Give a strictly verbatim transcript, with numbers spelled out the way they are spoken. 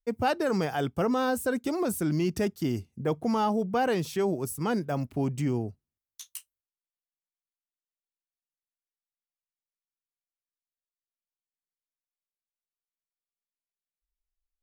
fadar mai alfarma sarkin musulmi take da kuma hubbaran Shehu Usman ɗan Fodiyo.